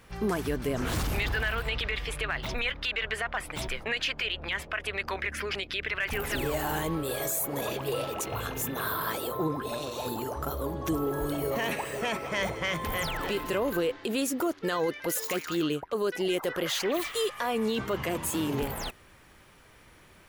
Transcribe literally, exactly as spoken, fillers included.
Мое демо. Международный киберфестиваль. Мир кибербезопасности. На четыре дня спортивный комплекс Лужники превратился в... Я местная ведьма. Знаю, умею, колдую. Петровы весь год на отпуск копили. Вот лето пришло, и они покатили.